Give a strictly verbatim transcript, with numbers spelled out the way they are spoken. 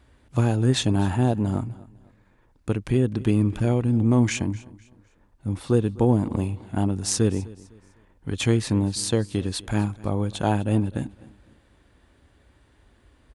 Violation I had none, but appeared to be impelled into motion, and flitted buoyantly out of the city, retracing the circuitous path by which I had entered it.